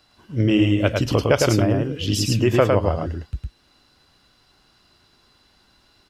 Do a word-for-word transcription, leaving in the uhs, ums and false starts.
Mais, à titre personnel, j'y suis défavorable.